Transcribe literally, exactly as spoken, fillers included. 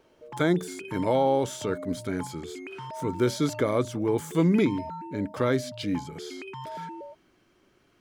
Thanks in all circumstances, for this is God's will for me in Christ Jesus.